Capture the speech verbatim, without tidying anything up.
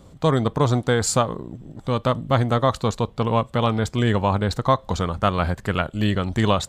torjuntaprosenteissa tuota, vähintään kaksitoista ottelua pelanneista liigavahdeista kakkosena tällä hetkellä liigan tilasta.